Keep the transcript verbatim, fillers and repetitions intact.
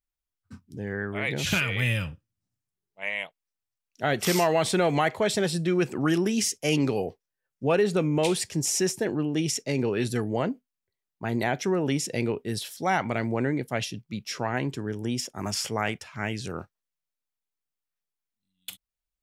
There we right, go. Wow. Wow. All right, Tim R wants to know, my question has to do with release angle. What is the most consistent release angle? Is there one? My natural release angle is flat, but I'm wondering if I should be trying to release on a slide tizer.